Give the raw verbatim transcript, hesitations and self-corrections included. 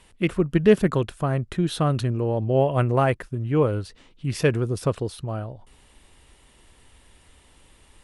"It would be difficult to find two sons-in-law more unlike than yours," he said with a subtle smile.